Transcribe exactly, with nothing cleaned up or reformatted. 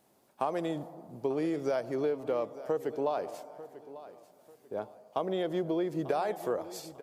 How many believe that he lived a perfect life? Yeah. How many of you believe he died for us?